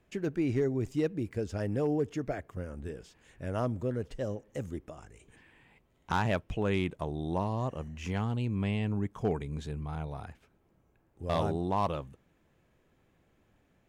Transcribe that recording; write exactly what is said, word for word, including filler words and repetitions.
To be here with you because I know what your background is, and I'm going to tell everybody. I have played a lot of Johnny Mann recordings in my life. Well, a I'm, lot of them.